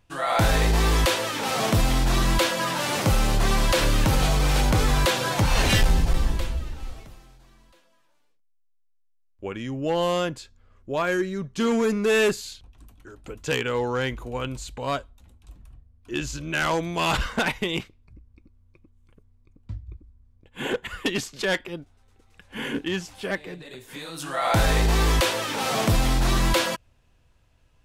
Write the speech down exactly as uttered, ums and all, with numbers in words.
What do you want? Why are you doing this? Your potato rank one spot is now mine. He's checking. He's checking. It feels right.